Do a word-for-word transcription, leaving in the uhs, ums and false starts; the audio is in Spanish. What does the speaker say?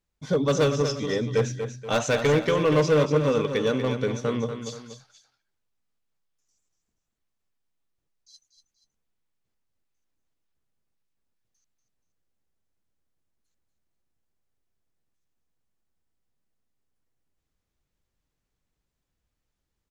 Vas a ver esos clientes. Hasta creen que uno no se da cuenta de lo que ya andan pensando.